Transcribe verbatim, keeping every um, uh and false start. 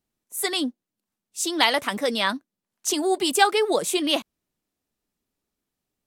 司令，新来了坦克娘，请务必交给我训练。